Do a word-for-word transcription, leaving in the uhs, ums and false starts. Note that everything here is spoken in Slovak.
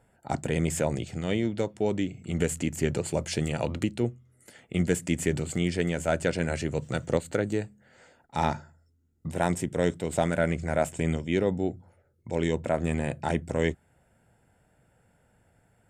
a priemyselných hnojív do pôdy, investície do zlepšenia odbytu, investície do zníženia záťaže na životné prostredie a v rámci projektov zameraných na rastlinnú výrobu boli oprávnené aj projekty